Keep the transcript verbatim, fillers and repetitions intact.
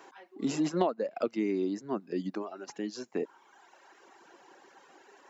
it's it's not that okay it's not that you don't understand it's just that